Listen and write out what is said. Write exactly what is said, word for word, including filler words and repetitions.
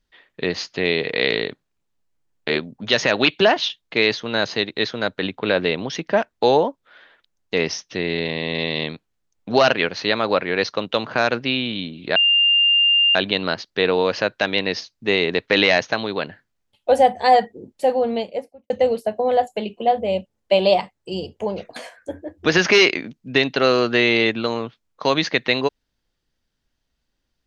Este, eh, eh, ya sea Whiplash, que es una serie, es una película de música, o este Warrior, se llama Warrior, es con Tom Hardy y a- alguien más, pero esa también es de, de pelea, está muy buena. O sea, ah, según me escucho, te gustan como las películas de pelea y puño. Pues es que dentro de los hobbies que tengo,